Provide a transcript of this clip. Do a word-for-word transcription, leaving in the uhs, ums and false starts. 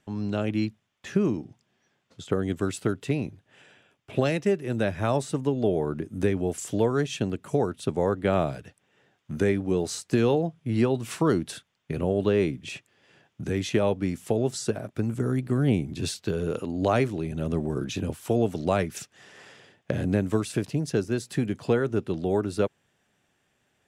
ninety-two, starting at verse thirteen. Planted in the house of the Lord, they will flourish in the courts of our God. They will still yield fruit in old age. They shall be full of sap and very green, just uh, lively, in other words, you know, full of life. And then verse fifteen says this, to declare that the Lord is up.